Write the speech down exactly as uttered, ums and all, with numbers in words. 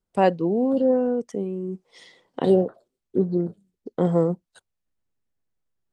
Padura, tem aí eu uhum, aham.